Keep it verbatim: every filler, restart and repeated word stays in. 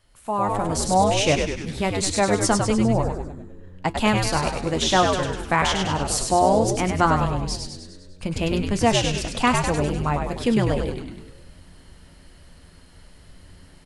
Far from a small ship, he had discovered something more. A campsite with a shelter fashioned out of spalls and vines, containing possessions a castaway might have accumulated.